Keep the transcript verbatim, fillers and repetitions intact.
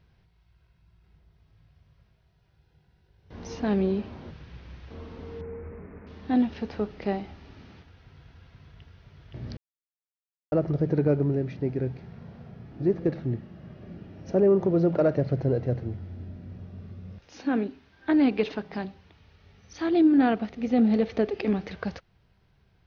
سامي أنا فتوكاي قالت نخيت رقاق من اللي مش نيقرك زيت قدفني سالي منكو بزم قالت يا فتن أتياتني سامي أنا يقر فكان سالي من أربعة جزم هلفتك إما تركته